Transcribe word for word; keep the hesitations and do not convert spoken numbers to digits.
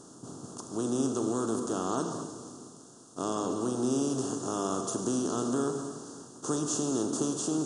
We need the Word of God. Uh, we need uh, to be under preaching and teaching